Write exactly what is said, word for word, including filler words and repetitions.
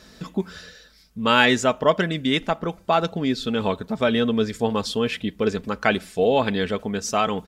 Mas a própria N B A está preocupada com isso, né, Rock? Eu estava lendo umas informações que, por exemplo, na Califórnia já começaram